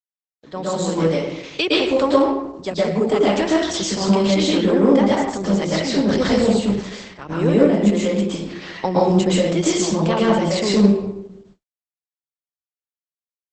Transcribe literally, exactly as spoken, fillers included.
dans ce modèle. Et pourtant, il y a beaucoup d'acteurs qui se sont engagés de longue date dans des actions de prévention. Parmi eux, la mutualité. En mutualité, si on regarde l'action